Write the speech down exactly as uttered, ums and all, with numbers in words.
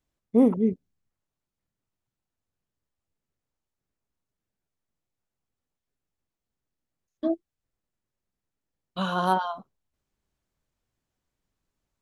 うんうん。ああ